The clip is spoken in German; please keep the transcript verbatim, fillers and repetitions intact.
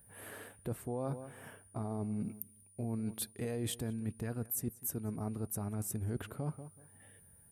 davor. Ähm, und er ist dann mit der Zeit zu einem anderen Zahnarzt in Höchst gekommen.